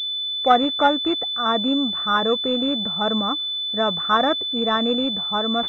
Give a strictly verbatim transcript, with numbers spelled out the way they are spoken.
परिकल्पित आदिम भारोपेली धर्म र भारत इरानेली धर्म